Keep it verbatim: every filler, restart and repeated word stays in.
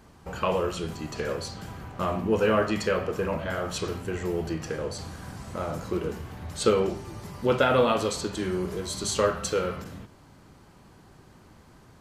colors or details. Um, well, they are detailed, but they don't have sort of visual details uh, included. So what that allows us to do is to start to